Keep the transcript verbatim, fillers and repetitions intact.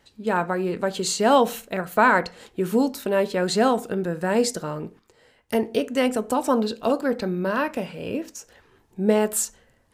ja, waar je, wat je zelf ervaart. Je voelt vanuit jouzelf een bewijsdrang. En ik denk dat dat dan dus ook weer te maken heeft met